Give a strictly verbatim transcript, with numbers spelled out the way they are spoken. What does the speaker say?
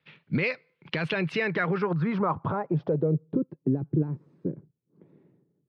Mais, qu'à cela ne tienne, car aujourd'hui, je me reprends et je te donne toute la place.